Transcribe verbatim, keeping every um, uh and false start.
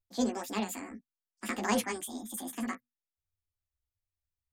Et puis, bon, au final, ça, ça fait un peu de rage, quoi, donc c'est très sympa.